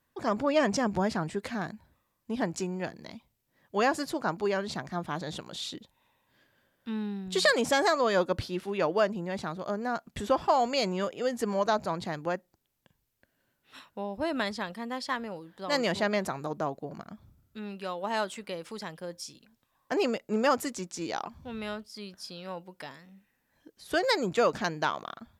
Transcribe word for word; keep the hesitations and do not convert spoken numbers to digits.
触感不一样，你竟然不会想去看，你很惊人呢、欸。我要是触感不一样，就想看发生什么事。嗯，就像你身上如果有个皮肤有问题，你会想说，呃，那比如说后面你又因为一直摸到肿起来，你不会？我会蛮想看，但下面我不知道。那你有下面长痘痘过吗？嗯，有，我还有去给妇产科挤。啊，你没你没有自己挤哦？我没有自己挤，因为我不敢。所以那你就有看到吗？